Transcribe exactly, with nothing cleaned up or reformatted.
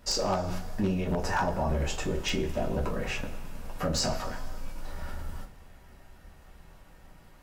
of being able to help others to achieve that liberation from suffering.